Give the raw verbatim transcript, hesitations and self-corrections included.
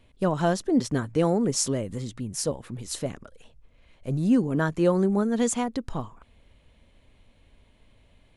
Your husband is not the only slave that has been sold from his family, and you are not the only one that has had to part.